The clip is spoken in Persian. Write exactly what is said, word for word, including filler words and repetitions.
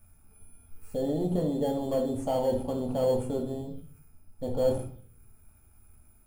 شنیدین که میگن اومدیم ثواب کنیم کباب شدیم؟ نگاه